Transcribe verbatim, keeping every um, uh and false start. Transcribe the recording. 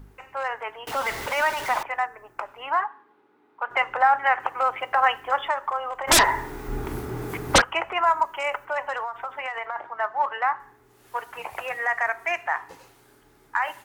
del delito de prevaricación administrativa contemplado en el artículo doscientos veintiocho del Código Penal. ¿Por qué estimamos que esto es vergonzoso y además una burla? Porque si en la carpeta hay